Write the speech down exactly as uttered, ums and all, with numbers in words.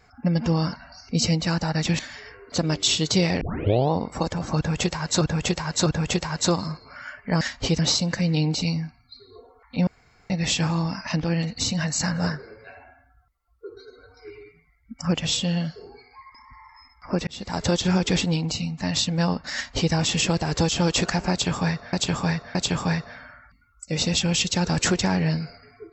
那么多以前教导的就是怎么持戒，佛佛陀佛陀去打坐，头去打坐，头去打坐，让体的心可以宁静。因为那个时候很多人心很散乱，或者是或者是打坐之后就是宁静，但是没有提到是说打坐之后去开发智慧，发智慧，发智慧。有些时候是教导出家人